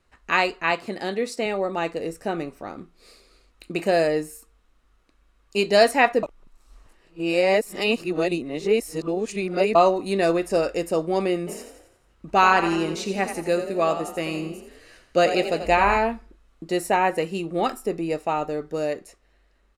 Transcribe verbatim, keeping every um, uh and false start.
I, I can understand where Micah is coming from, because it does have to. Yes, oh, you know, it's a it's a woman's body, and she has to go through all these things. But if a guy decides that he wants to be a father, but